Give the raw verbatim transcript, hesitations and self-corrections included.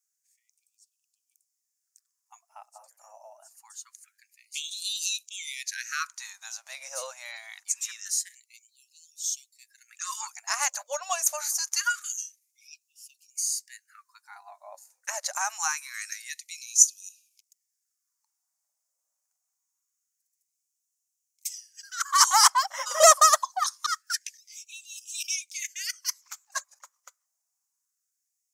I'm, I, I'll, I'll enforce a fucking face. B E E B H, I have to. There's a big hill here. You need to listen and you shit cook and make no, I had to. What am I supposed to do? Fucking spit now. Click I log off. I'm lagging right now. You have to be nice to me.